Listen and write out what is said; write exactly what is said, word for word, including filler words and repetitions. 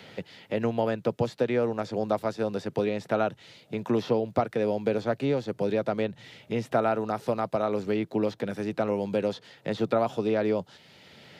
en un momento posterior, una segunda fase donde se podría instalar incluso un parque de bomberos aquí, o se podría también instalar una zona para los vehículos que necesitan los bomberos en su trabajo diario.